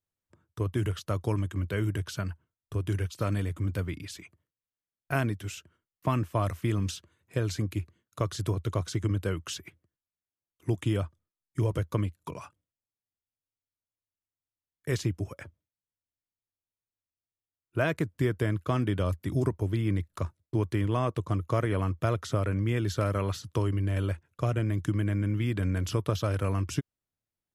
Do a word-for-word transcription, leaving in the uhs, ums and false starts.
tuhatyhdeksänsataakolmekymmentäyhdeksän - tuhatyhdeksänsataaneljäkymmentäviisi. Äänitys Fanfare Films, Helsinki, kaksituhattakaksikymmentäyksi. Lukija Juha-Pekka Mikkola. Esipuhe. Lääketieteen kandidaatti Urpo Viinikka tuotiin Laatokan Karjalan Pälksaaren mielisairaalassa toimineelle kaksikymmentäviisi sotasairaalan psy-